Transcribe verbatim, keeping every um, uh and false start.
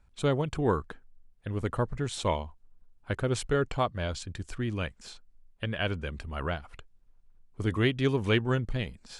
So I went to work, and with a carpenter's saw, I cut a spare topmast into three lengths, and added them to my raft. With a great deal of labor and pains,